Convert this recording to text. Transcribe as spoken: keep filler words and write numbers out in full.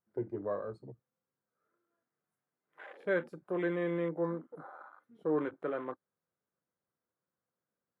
teki varsin. Se, että se tuli niin, niin kuin suunnittelematta.